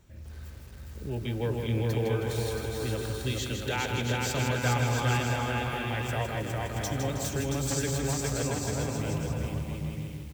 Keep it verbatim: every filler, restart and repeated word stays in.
We'll be working towards, you know, completion of documents somewhere down the line. Myself, two months, three months, six months, I don't know.